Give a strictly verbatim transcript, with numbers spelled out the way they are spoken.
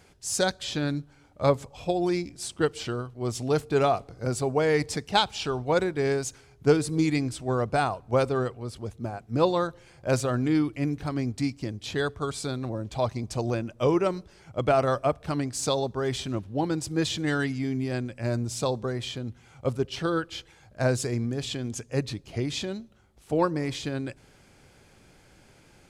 section of Holy Scripture was lifted up as a way to capture what it is those meetings were about, whether it was with Matt Miller as our new incoming deacon chairperson, or in talking to Lynn Odom about our upcoming celebration of Women's Missionary Union and the celebration of the church as a missions education, formation.